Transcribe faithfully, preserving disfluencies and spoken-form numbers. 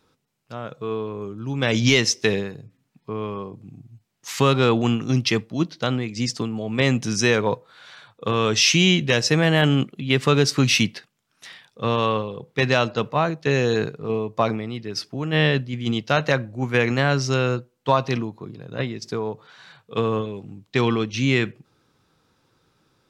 Da? Lumea este fără un început, da? Nu există un moment zero și de asemenea e fără sfârșit. Pe de altă parte, Parmenide spune, divinitatea guvernează toate lucrurile. Da? Este o teologie